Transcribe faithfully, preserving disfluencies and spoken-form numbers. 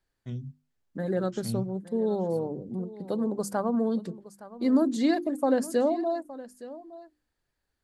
sim, Né? Ele era uma pessoa sim. muito, que todo mundo gostava muito. E no dia que ele faleceu, né,